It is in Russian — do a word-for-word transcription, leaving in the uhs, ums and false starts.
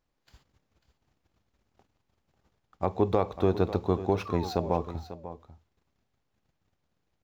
а куда кто это такой кошка и собака